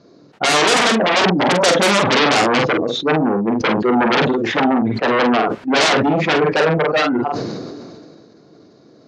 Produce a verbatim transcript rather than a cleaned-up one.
آه، والله أنا بحب أتكلم بعيد عن الوطن أصلا، وإن أنت بتقول لي برضه بيحب بيتكلم عن لا دي مش هنتكلم برضه عن اللي حصل.